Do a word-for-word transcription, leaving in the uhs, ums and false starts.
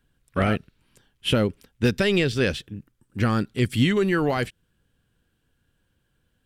right? right? So the thing is this, John, if you and your wife